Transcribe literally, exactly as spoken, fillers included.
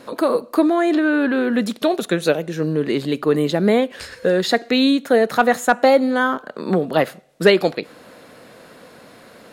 Co- comment est le, le, le dicton? Parce que c'est vrai que je ne je les connais jamais. Euh, chaque pays tra- traverse sa peine, là. Bon, bref, vous avez compris.